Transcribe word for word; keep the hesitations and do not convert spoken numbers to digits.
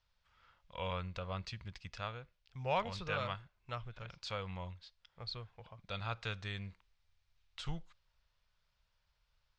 Und da war ein Typ mit Gitarre. Morgens oder ma- nachmittags? Äh, zwei Uhr morgens. Ach so, oha. Dann hat er den Zug